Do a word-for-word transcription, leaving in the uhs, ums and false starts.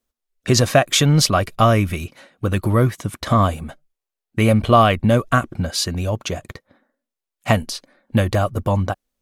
His affections, like ivy, were the growth of time. They implied no aptness in the object. Hence, no doubt the bond that